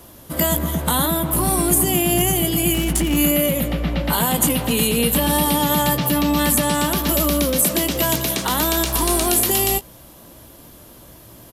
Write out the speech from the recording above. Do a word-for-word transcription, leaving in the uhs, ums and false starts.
आंखों से लीजिए आज की रात मजा